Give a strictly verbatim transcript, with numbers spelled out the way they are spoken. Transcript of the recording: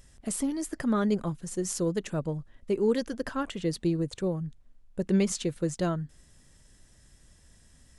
As soon as the commanding officers saw the trouble, they ordered that the cartridges be withdrawn, but the mischief was done.